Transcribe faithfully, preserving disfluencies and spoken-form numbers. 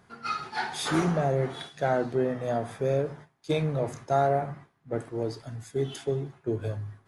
She married Calpurnia Fair, king of Tara, but was unfaithful to him.